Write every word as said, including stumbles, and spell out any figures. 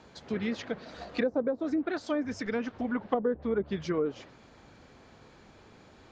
turística. Queria saber as suas impressões desse grande público para a abertura aqui de hoje.